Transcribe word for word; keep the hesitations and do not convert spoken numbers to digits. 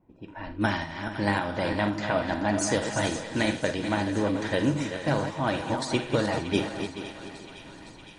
ที่ผ่านมาลาวได้นำเข้าน้ำมันเสื้อไฟในปริมาณรวมถึงเก้าร้อยหกสิบกว่าล้านลิตร